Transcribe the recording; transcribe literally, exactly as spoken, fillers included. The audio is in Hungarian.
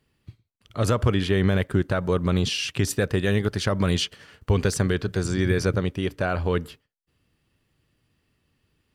A zaporizsiai menekülttáborban is készített egy anyagot, és abban is pont eszembe jutott ez az idézet, amit írtál, hogy